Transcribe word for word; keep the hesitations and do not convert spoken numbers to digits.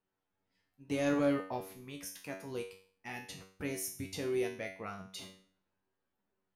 They were of mixed Catholic and Presbyterian background.